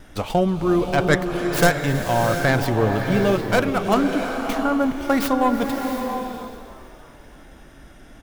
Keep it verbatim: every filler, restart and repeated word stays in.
A homebrew epic set in our fantasy world of Elos at an undetermined place along the